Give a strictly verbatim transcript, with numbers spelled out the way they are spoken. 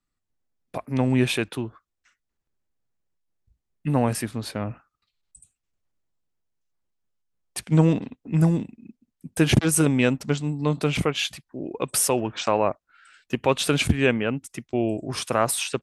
Pá, não ias ser tu. Não é assim que funciona. Tipo, não, não transferes a mente, mas não, não transferes tipo a pessoa que está lá. Tipo, podes transferir a mente, tipo, os traços da